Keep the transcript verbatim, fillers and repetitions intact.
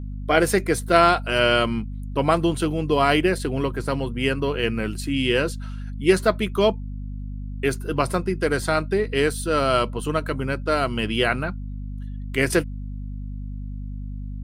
parece que está um, tomando un segundo aire, según lo que estamos viendo en el C E S. Y esta pick-up es bastante interesante. Es uh, pues una camioneta mediana, que es el